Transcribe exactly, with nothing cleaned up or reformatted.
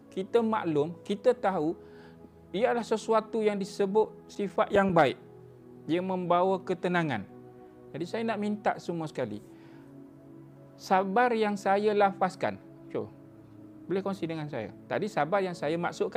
kita maklum, kita tahu ia adalah sesuatu yang disebut sifat yang baik. Dia membawa ketenangan. Jadi saya nak minta semua sekali, sabar yang saya lafazkan, Cuk, boleh kongsi dengan saya. Tadi sabar yang saya maksudkan